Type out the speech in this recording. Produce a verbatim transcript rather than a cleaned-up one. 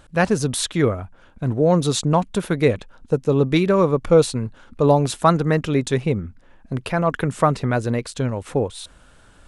That is obscure, and warns us not to forget that the libido of a person belongs fundamentally to him, and cannot confront him as an external force.